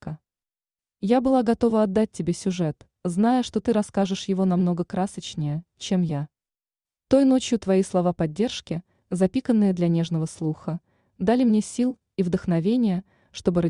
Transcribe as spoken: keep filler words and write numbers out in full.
Я была готова отдать тебе сюжет, зная, что ты расскажешь его намного красочнее, чем я. Той ночью твои слова поддержки, запиканные для нежного слуха, дали мне сил и вдохновение, чтобы